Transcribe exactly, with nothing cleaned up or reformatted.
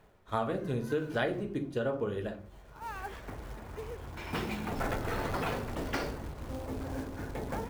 हांवें थंयसर जायतीं पिक्चरां पळयल्यात.